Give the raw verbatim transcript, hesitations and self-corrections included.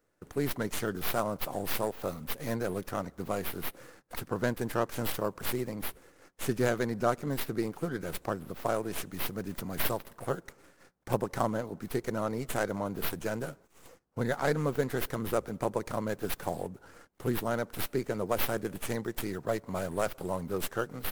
Please make sure to silence all cell phones and electronic devices to prevent interruptions to our proceedings. Should you have any documents to be included as part of the file, they should be submitted to myself, the clerk. Public comment will be taken on each item on this agenda. When your item of interest comes up and public comment is called, please line up to speak on the west side of the chamber to your right and my left along those curtains.